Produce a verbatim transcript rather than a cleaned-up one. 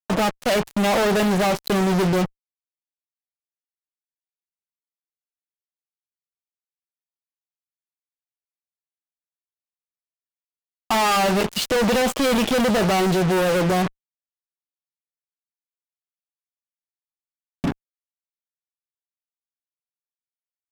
adapte etme organizasyonu gibi. Aa, evet işte o biraz tehlikeli de bence bu arada.